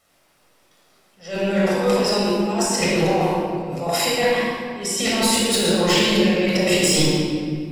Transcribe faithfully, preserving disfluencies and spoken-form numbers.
Je ne me le représente pas, c'est le droit, voir faire les silencieuses orgies de la métaphysique.